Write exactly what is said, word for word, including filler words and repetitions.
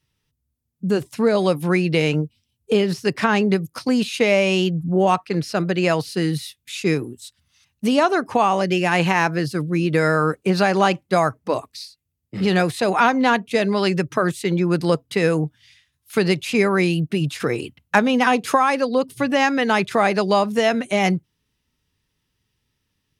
the thrill of reading is the kind of cliched walk in somebody else's shoes. The other quality I have as a reader is I like dark books. Mm. You know, so I'm not generally the person you would look to for the cheery beach read. I mean, I try to look for them and I try to love them. And